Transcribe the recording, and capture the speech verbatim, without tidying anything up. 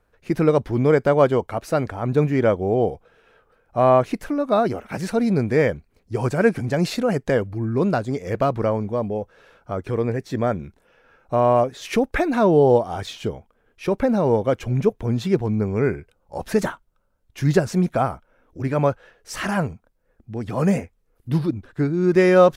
히틀러가 분노를 했다고 하죠. 값싼 감정주의라고. 아, 히틀러가 여러 가지 설이 있는데 여자를 굉장히 싫어했대요. 물론 나중에 에바 브라운과 뭐 아, 결혼을 했지만 아, 쇼펜하우어 아시죠? 쇼펜하우어가 종족 번식의 본능을 없애자 주의지 않습니까? 우리가 뭐 사랑, 뭐 연애, 누군 그대 없